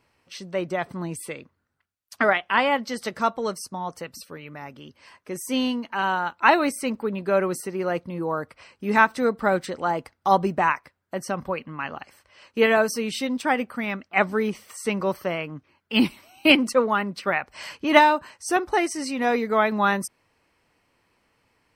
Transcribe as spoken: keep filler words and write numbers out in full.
should they definitely see. All right. I had just a couple of small tips for you, Maggie, because seeing, uh, I always think when you go to a city like New York, you have to approach it like, I'll be back at some point in my life, you know, so you shouldn't try to cram every single thing in, into one trip. You know, some places, you know, you're going once,